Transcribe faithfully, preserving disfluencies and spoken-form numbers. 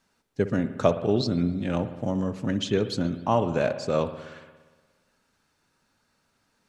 different couples and, you know, former friendships and all of that. So